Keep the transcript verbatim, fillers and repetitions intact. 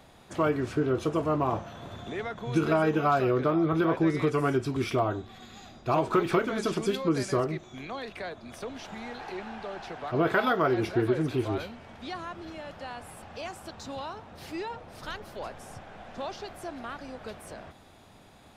zwei geführt hat, statt auf einmal drei drei. Und dann hat Leverkusen kurz am Ende zugeschlagen. Darauf könnte ich heute ein bisschen verzichten, muss ich sagen. Aber kein langweiliges Spiel, definitiv nicht. Wir haben hier das erste Tor für Frankfurt. Torschütze Mario Götze.